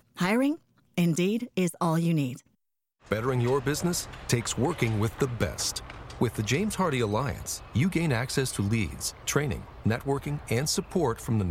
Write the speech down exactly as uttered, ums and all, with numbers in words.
Hiring? Indeed is all you need. Bettering your business takes working with the best. With the James Hardie Alliance, you gain access to leads, training, networking, and support from the